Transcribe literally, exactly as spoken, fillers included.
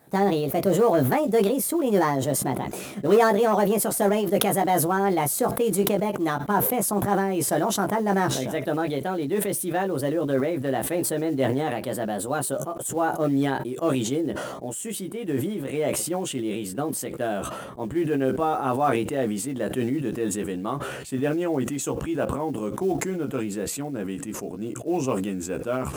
Il fait toujours vingt degrés sous les nuages ce matin. Louis-André, on revient sur ce rave de Casabazois. La Sûreté du Québec n'a pas fait son travail, selon Chantal Lamarche. Exactement, Gaétan. Les deux festivals aux allures de rave de la fin de semaine dernière à Casabazois, soit Omnia et Origine, ont suscité de vives réactions chez les résidents du secteur. En plus de ne pas avoir été avisés de la tenue de tels événements, ces derniers ont été surpris d'apprendre qu'aucune autorisation n'avait été fournie aux organisateurs